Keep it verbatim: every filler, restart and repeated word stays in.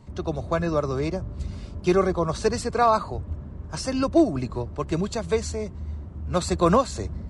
como Juan Eduardo Vera, quiero reconocer ese trabajo, hacerlo público, porque muchas veces no se conoce